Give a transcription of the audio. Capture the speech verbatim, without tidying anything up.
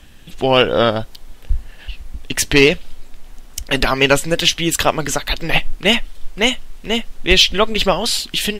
wohl äh, X P. Da mir das nette Spiel jetzt gerade mal gesagt hat, ne, ne, ne, ne, wir loggen nicht mal aus. Ich finde